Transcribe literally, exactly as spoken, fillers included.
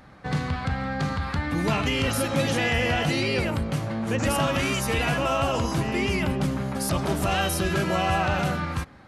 Pouvoir dire ce que j'ai à dire, mais sans risquer la mort ou pire, sans qu'on fasse de moi